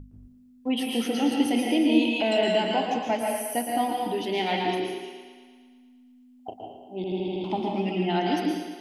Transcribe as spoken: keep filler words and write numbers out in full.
Oui, tu peux choisir une spécialité, mais euh, d'abord, tu passes sept ans de généraliste, et trente ans de généraliste.